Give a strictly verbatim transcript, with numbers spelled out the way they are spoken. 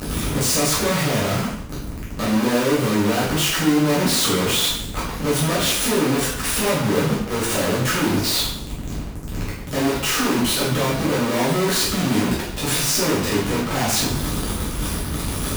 The Susquehanna, a narrow or rapid stream at its source, was much filled with floodwood or fallen trees, and the troops adopted a novel expedient to facilitate their passing.